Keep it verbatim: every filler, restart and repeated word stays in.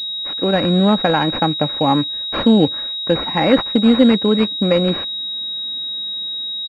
oder in nur verlangsamter Form zu. Das heißt, für diese Methodiken, wenn ich